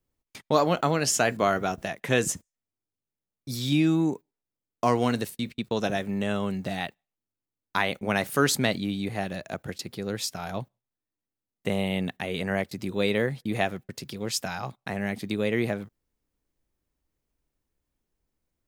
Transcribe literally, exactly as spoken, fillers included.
Well, I want I want to sidebar about that because you are one of the few people that I've known that I when I first met you, you had a, a particular style. Then I interacted with you later, you have a particular style. I interacted with you later, you have a